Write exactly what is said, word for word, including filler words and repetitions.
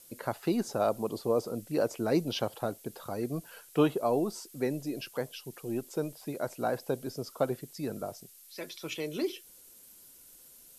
Cafés haben oder sowas und die als Leidenschaft halt betreiben, durchaus, wenn sie entsprechend strukturiert sind, sich als Lifestyle-Business qualifizieren lassen. Selbstverständlich.